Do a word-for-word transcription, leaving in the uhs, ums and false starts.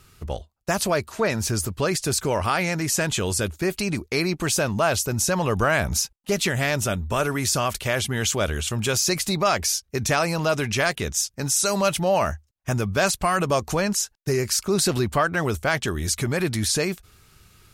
That's why Quince is the place to score high-end essentials at fifty to eighty percent less than similar brands. Get your hands on buttery soft cashmere sweaters from just sixty bucks, Italian leather jackets, and so much more. And the best part about Quince, they exclusively partner with factories committed to safe,